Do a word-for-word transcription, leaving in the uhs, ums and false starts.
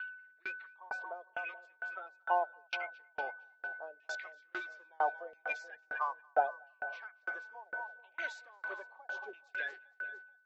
week past about the first half of chapter four, and this comes through to now bring the second half of that chapter this morning. We're going to start with a question today.